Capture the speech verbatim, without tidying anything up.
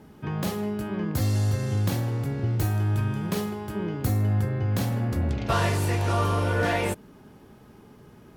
Bicycle race.